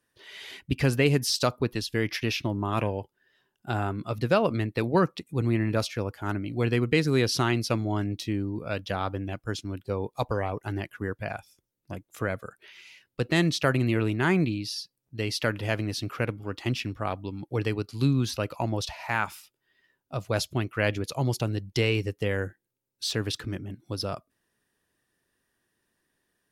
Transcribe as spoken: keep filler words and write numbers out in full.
because they had stuck with this very traditional model um, of development that worked when we were in an industrial economy, where they would basically assign someone to a job and that person would go up or out on that career path, like forever. But then starting in the early nineties, they started having this incredible retention problem where they would lose like almost half of West Point graduates almost on the day that their service commitment was up.